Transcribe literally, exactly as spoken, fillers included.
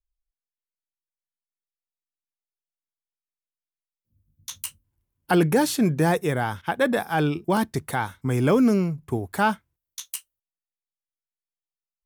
Algashin da'ira haɗe da alwatika mai launin toka.